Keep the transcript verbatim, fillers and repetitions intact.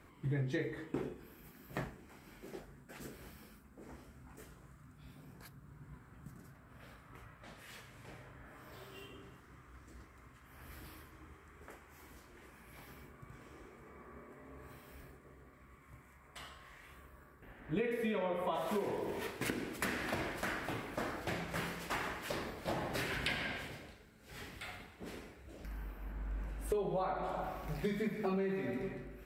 You can check. Let's see our first floor. So what? This is amazing.